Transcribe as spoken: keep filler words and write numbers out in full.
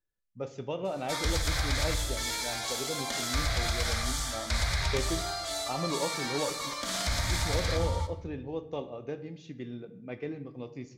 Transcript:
بس بره انا عايز اقول لك ممكن الناس يعني يعني تقريبا الصينيين او اليابانيين ما- مش فاكر، عملوا قطر اللي هو اسمه اسمه قطر اه قطر اللي هو الطلقه ده بيمشي بالمجال المغناطيسي.